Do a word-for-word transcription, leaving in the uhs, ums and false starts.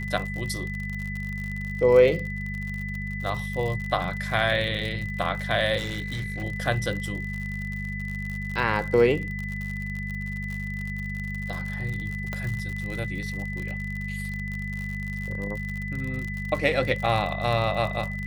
长胡子。对。然后打开打开衣服看珍珠。啊，对。打开衣服看珍珠，到底是什么鬼啊？嗯 ，OK OK 啊啊啊啊！